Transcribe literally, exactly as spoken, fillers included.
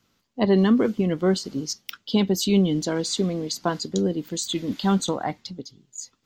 At a number of universities, campus unions are assuming responsibility for student council activities.